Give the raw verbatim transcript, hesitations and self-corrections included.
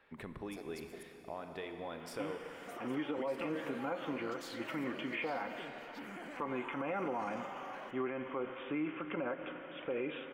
completely on day one. So, and use it like instant messenger between your two shacks. From the command line, you would input C for connect, space,